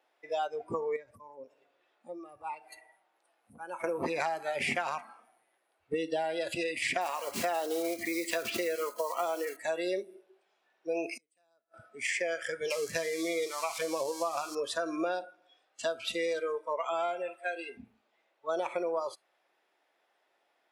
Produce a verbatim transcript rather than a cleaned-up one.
إذا ذكروا يذكرون. أما بعد، فنحن في هذا الشهر بداية الشهر الثاني في تفسير القرآن الكريم من كتاب الشيخ ابن عثيمين رحمه الله المسمى تفسير القرآن الكريم، ونحن